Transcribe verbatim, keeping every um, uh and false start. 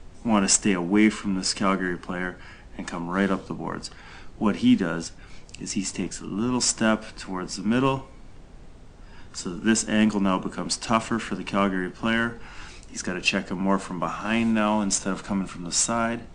want to stay away from this Calgary player and come right up the boards. What he does is he takes a little step towards the middle, so that this angle now becomes tougher for the Calgary player. He's got to check him more from behind now instead of coming from the side.